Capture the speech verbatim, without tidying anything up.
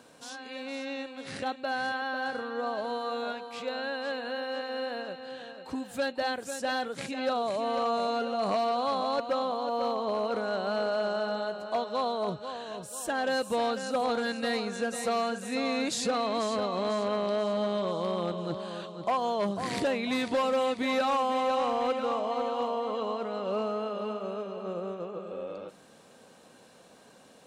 این خبر را که کوفه در سر خیال ها دارد، آقا سر بازار نیزه سازیشان آه خیلی برو بیا دارد.